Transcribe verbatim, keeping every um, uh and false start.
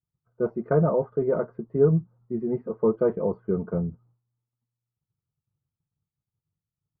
dass sie keine Aufträge akzeptieren, die sie nicht erfolgreich ausführen können.